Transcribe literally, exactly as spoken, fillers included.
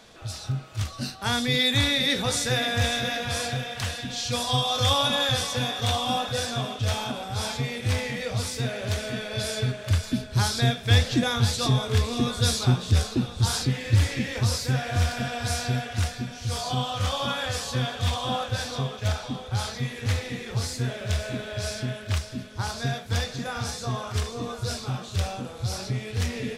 امیری حسین شعار اعتقاد نوکر امیری حسین همه فکرم تا روز محشر امیری حسین شعار اعتقاد نوکر امیری حسین همه فکرم تا روز محشر امیری